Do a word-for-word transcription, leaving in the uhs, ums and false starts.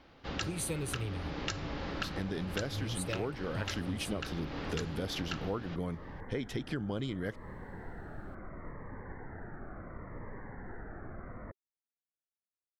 please send us an email. And the investors in Georgia are actually reaching out to the, the investors in Oregon going, hey, take your money and your equity.